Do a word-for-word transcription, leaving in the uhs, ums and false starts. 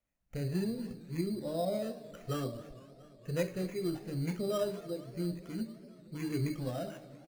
Present you are clubs. The next entry was from Nicholas Ledzinski, user Nicholas.